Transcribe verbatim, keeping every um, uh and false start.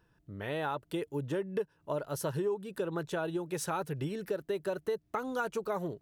मैं आपके उजड्ड और असहयोगी कर्मचारियों के साथ डील करते करते तंग आ चुका हूँ।